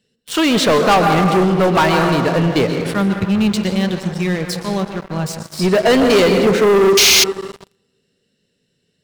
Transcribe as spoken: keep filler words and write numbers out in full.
岁首到年终都满有你的恩典。From the beginning to the end of the year, it's full of your blessings. 你的恩典就是